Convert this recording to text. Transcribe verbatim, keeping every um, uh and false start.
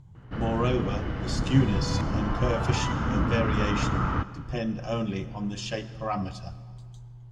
Moreover, the skewness and coefficient of variation depend only on the shape parameter.